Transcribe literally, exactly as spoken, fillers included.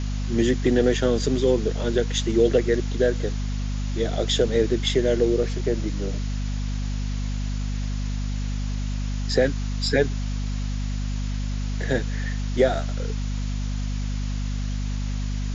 müzik dinleme şansımız olmuyor. Ancak işte yolda gelip giderken veya akşam evde bir şeylerle uğraşırken dinliyorum. Sen sen ya